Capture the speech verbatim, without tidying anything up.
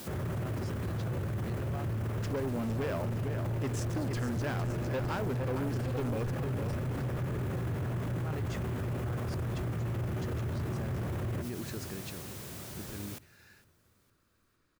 Way one will, it still turns out that I was always the most